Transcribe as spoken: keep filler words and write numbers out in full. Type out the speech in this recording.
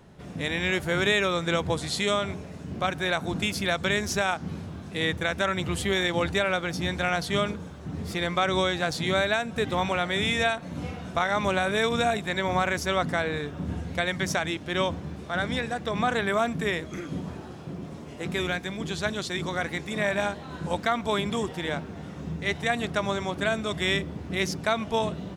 en enero y febrero, donde la oposición, parte de la justicia y la prensa eh, trataron inclusive de voltear a la Presidenta de la Nación. Sin embargo, ella siguió adelante, tomamos la medida, pagamos la deuda y tenemos más reservas que al, que al empezar. Y, pero para mí el dato más relevante es que durante muchos años se dijo que Argentina era o campo o industria. Este año estamos demostrando que es campo